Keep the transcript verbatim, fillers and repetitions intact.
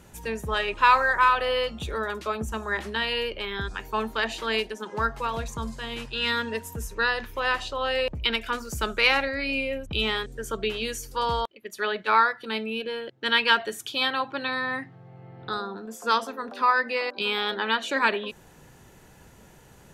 If there's like power outage or I'm going somewhere at night and my phone flashlight doesn't work well or something, and it's this red flashlight and it comes with some batteries and this will be useful if it's really dark and I need it. Then I got this can opener. Um, this is also from Target and I'm not sure how to use it.